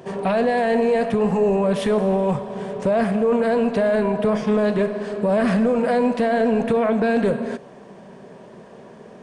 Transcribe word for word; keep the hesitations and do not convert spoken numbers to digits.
علانيته وسره، فأهل أنت أن تحمد وأهل أنت أن تعبد.